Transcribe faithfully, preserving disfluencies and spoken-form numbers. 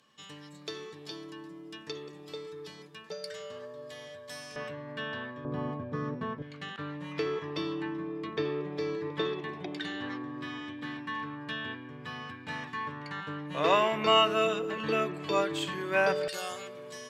Oh, mother, look what you have done.